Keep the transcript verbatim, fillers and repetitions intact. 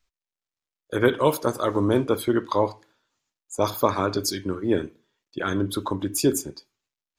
Er wird oft als Argument dafür gebraucht, Sachverhalte zu ignorieren, die einem zu kompliziert sind.